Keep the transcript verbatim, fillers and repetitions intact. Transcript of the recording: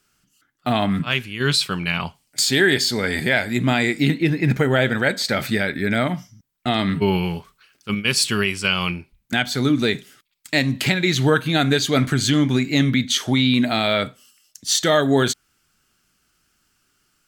Um, Five years from now. Seriously, yeah. In my in, in the point where I haven't read stuff yet, you know? Um, Ooh, the mystery zone. Absolutely. And Kennedy's working on this one, presumably in between uh, Star Wars